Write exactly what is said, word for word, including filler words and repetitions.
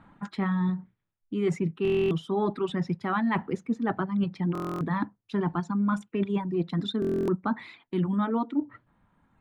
marcha y decir que nosotros, o sea, se echaban la, es que se la pasan echando, ¿verdad? Se la pasan más peleando y echándose la culpa el uno al otro